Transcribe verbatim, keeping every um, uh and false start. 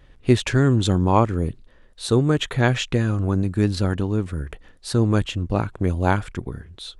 His terms are moderate, so much cash down when the goods are delivered, so much in blackmail afterwards.